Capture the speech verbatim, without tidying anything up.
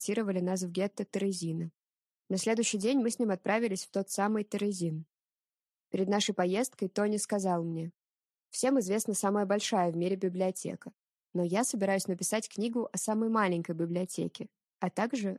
проектировали нас в гетто Терезино. На следующий день мы с ним отправились в тот самый Терезин. Перед нашей поездкой Тони сказал мне: «Всем известна самая большая в мире библиотека, но я собираюсь написать книгу о самой маленькой библиотеке, а также